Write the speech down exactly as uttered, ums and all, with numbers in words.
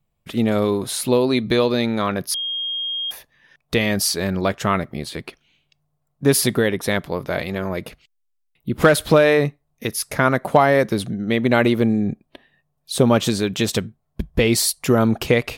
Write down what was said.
you know, slowly building on its dance and electronic music. This is a great example of that, you know, like you press play, it's kind of quiet. There's maybe not even so much as a, just a bass drum kick